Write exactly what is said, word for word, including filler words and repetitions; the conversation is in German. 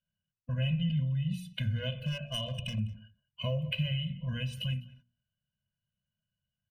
Randy Lewis gehörte auch dem Hawkeye Wrestling